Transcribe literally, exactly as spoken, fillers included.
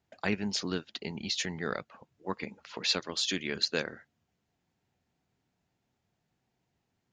Ivens lived in Eastern Europe, working for several studios there.